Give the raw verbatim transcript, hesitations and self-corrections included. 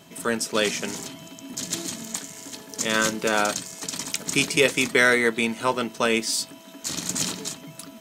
for insulation. And uh, a P T F E barrier being held in place